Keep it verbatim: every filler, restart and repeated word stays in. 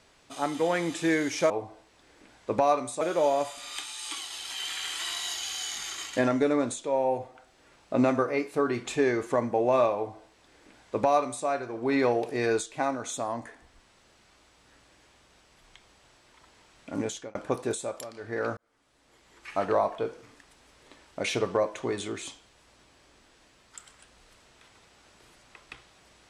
I'm going to shut the bottom side off, and I'm going to install a number eight thirty-two from below. The bottom side of the wheel is countersunk. I'm just going to put this up under here. I dropped it. I should have brought tweezers.